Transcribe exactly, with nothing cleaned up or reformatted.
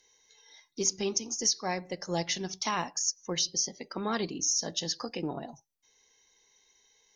These paintings describe the collection of tax for specific commodities such as cooking oil.